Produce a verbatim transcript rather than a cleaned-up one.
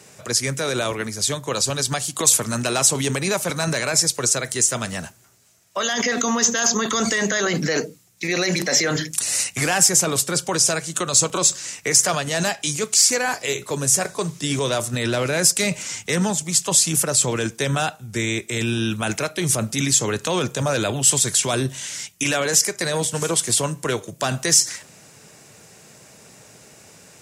Presidenta de la organización Corazones Mágicos, Fernanda Lazo. Bienvenida, Fernanda, gracias por estar aquí esta mañana. Hola, Ángel, ¿cómo estás? Muy contenta de, de recibir la invitación. Gracias a los tres por estar aquí con nosotros esta mañana. Y yo quisiera eh, comenzar contigo, Dafne. La verdad es que hemos visto cifras sobre el tema del maltrato infantil y sobre todo el tema del abuso sexual. Y la verdad es que tenemos números que son preocupantes.